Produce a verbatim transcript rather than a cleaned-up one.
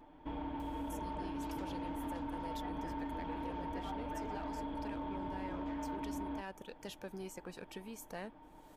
Cnoga jest tworzeniem scen tanecznych do spektakli dramatycznych, co dla osób, które oglądają współczesny teatr, też pewnie jest jakoś oczywiste.